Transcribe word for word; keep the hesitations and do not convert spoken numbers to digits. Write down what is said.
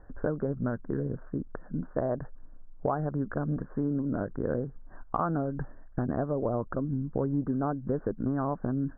So gave Mercury a seat, and said, "Why have you come to see me, Mercury? Honored and ever welcome, for you do not visit me often."